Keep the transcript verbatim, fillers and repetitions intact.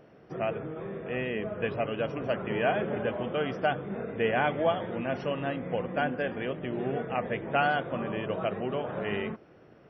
Eh, desarrollar sus actividades. Desde el punto de vista de agua, una zona importante del río Tibú afectada con el hidrocarburo eh,